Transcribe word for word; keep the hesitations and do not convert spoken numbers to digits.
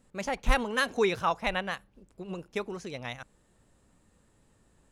ไม่ใช่แค่มึงนั่งคุยกับเขาแค่นั้นน่ะมึงคิดว่ากูรู้สึกยังไงอะ